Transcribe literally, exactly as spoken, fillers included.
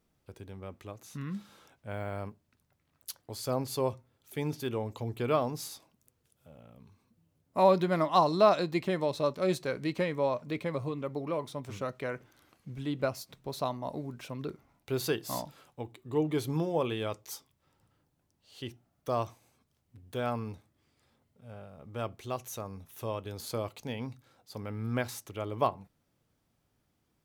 till din webbplats. Mm. Eh, och sen så finns det ju då en konkurrens. Eh, ja, du menar alla, det kan ju vara så att, ja just det, vi kan ju vara, det kan ju vara hundra bolag som mm. försöker bli bäst på samma ord som du. Precis. Ja. Och Googles mål är att hitta den eh, webbplatsen för din sökning som är mest relevant.